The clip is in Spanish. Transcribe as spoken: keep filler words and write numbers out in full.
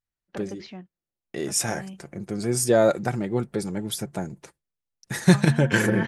Pues sí, protección. Ok. exacto. Entonces ya darme golpes no me gusta tanto. Ah,